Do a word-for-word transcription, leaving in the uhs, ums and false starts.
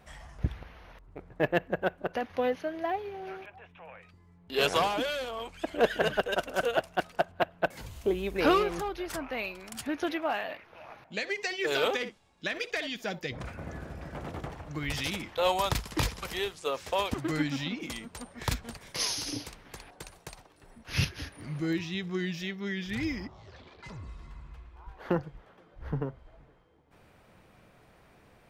That boy's a liar. Yes, I am. Who told you something? Who told you what? Let me tell you yeah. something. Let me tell you something. Bougie. No one gives a fuck. Bougie. Bougie, bougie, bougie.